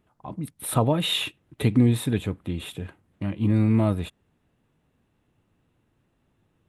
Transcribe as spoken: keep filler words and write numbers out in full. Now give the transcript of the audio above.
Abi savaş teknolojisi de çok değişti. Yani inanılmaz değişti.